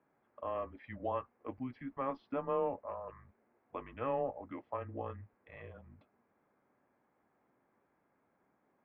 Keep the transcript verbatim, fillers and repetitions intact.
Um, if you want a Bluetooth mouse demo, um, let me know. I'll go find one, and